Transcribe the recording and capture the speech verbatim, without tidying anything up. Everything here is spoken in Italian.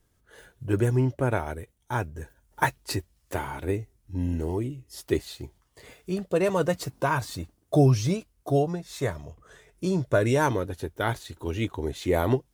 Dobbiamo imparare ad accettare noi stessi. Impariamo ad accettarsi così come siamo. Impariamo ad accettarsi così come siamo